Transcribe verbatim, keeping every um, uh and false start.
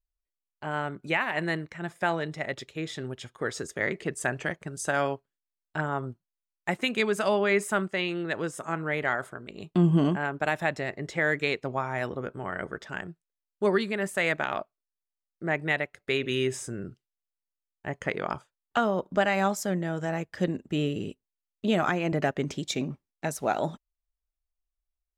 um, yeah, and then kind of fell into education, which of course is very kid-centric. And so um, I think it was always something that was on radar for me. Mm-hmm. Um, but I've had to interrogate the why a little bit more over time. What were you going to say about magnetic babies? And I cut you off. Oh, but I also know that I couldn't be, you know, I ended up in teaching as well.